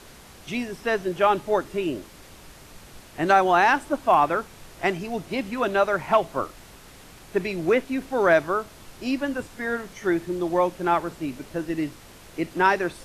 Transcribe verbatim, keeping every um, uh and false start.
Jesus says in John fourteen, "And I will ask the Father, and he will give you another helper, to be with you forever, even the Spirit of truth, whom the world cannot receive, because it is it neither